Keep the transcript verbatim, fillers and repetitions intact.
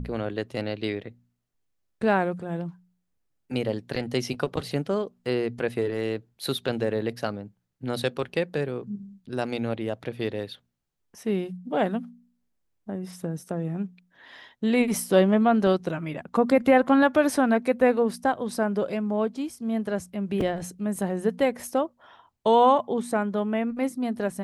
que uno le tiene libre. Claro, claro. Mira, el treinta y cinco por ciento eh, prefiere suspender el examen. No sé por qué, pero Mm. la minoría prefiere eso. Sí, bueno, ahí está, está bien. Listo, ahí me mandó otra. Mira, coquetear con la persona que te gusta usando emojis mientras envías mensajes de texto o usando memes mientras